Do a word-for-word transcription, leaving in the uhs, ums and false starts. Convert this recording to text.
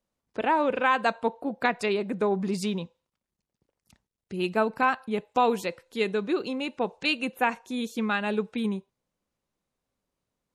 Prav rada pokuka, če je kdo v bližini. Pegavka je polžek, ki je dobil ime po pegicah, ki jih ima na lupini.